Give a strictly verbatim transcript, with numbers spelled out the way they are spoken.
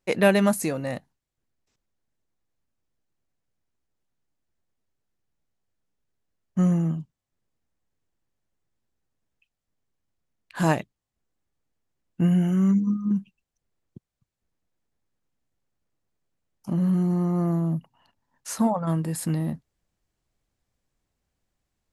えられますよね。うん。はい。うーん。うーん。そうなんですね。